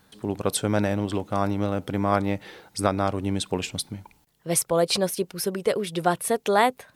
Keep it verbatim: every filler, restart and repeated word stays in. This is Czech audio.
Spolupracujeme nejen s lokálními, ale primárně s nadnárodními společnostmi. Ve společnosti působíte už dvacet let.